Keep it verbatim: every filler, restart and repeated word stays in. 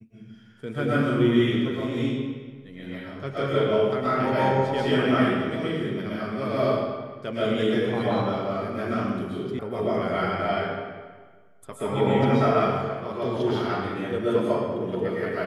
เซ็นทรัลชลบุรีตรงนี้อย่างเงี้ยครับถ้าเกิดเราตั้งไปแค่เชียงใหม่ยังไม่ถึงนะครับก็จะมีความแนะนำจุดที่ระหว่างกลางได้ครับตรงนี้มีสาระเราต้องสู้ชาติในเรื่องของตัวประเทศไทย